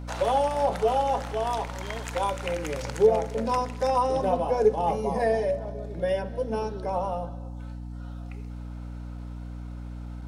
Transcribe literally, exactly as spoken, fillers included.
वाह वाह वाह, क्या कहेंगे। वो अपना काम करती है, मैं अपना काम।